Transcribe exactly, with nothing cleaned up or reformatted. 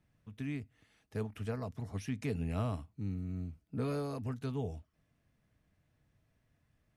것들이 대북 투자를 앞으로 할 수 있겠느냐. 음. 내가 볼 때도